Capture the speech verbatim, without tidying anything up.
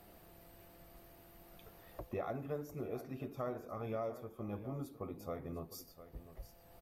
Der angrenzende östliche Teil des Areals wird von der Bundespolizei genutzt.